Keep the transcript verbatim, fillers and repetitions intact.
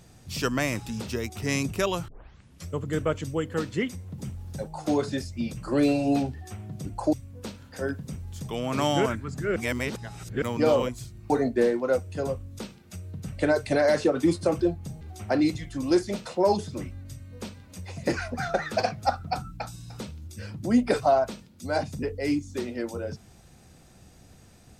It's your man, D J King Killer. Don't forget about your boy, Kurt G. Of course, it's E Green. Kurt. What's going on? What's good? Yeah, man. No Yo, noise. Recording day. What up, Killer? Can I can I ask y'all to do something? I need you to listen closely. We got Master Ace in here with us.